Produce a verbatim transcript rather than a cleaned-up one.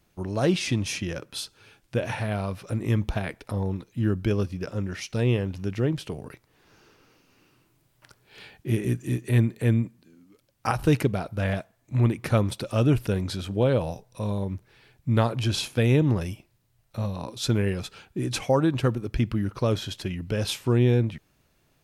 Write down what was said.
relationships that have an impact on your ability to understand the dream story. It, it, and and I think about that when it comes to other things as well, um, not just family uh, scenarios. It's hard to interpret the people you're closest to, your best friend,